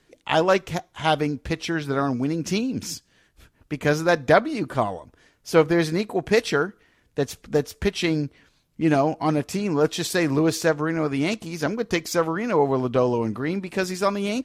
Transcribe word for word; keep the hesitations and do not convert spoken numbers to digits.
I like ha- having pitchers that are on winning teams because of that W column. So if there's an equal pitcher that's that's pitching, you know, on a team, let's just say Luis Severino of the Yankees, I'm going to take Severino over Lodolo and Green because he's on the Yankees.